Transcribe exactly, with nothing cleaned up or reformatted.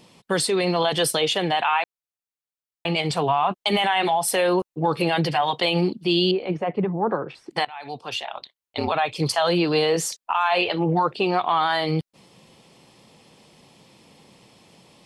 pursuing the legislation that I sign into law. And then I am also working on developing the executive orders that I will push out. And what I can tell you is I am working on